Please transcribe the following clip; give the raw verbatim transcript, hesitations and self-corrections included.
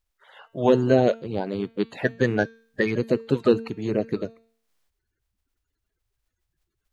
ولا يعني بتحب إنك دايرتك تفضل كبيرة كده؟